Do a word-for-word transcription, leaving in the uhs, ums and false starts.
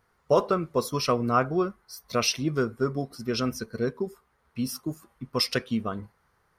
"Potem posłyszał nagły, straszliwy wybuch zwierzęcych ryków, pisków i poszczekiwań."